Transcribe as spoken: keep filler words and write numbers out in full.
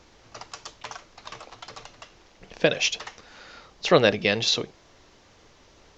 Finished. Let's run that again just so we